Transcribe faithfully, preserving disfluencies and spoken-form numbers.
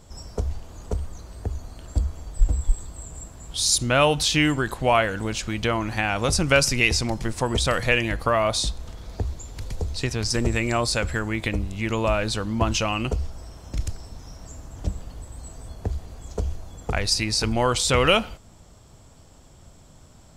Smell two required, which we don't have. Let's investigate some more before we start heading across. See if there's anything else up here we can utilize or munch on. I see some more soda.